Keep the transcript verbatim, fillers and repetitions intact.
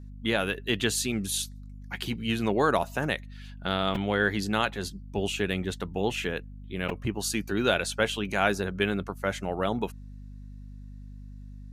yeah, it just seems, I keep using the word authentic, um, where he's not just bullshitting just to bullshit. You know, people see through that, especially guys that have been in the professional realm before.